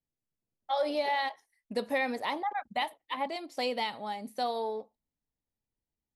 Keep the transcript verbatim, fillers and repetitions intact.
Oh yeah, the pyramids. I never that's I didn't play that one. So